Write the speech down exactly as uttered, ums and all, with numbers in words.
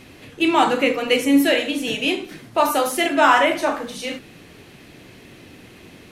in modo che con dei sensori visivi possa osservare ciò che ci circonda